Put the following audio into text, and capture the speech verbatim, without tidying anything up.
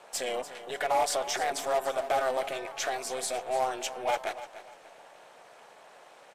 Two, you can also transfer over the better looking translucent orange weapon.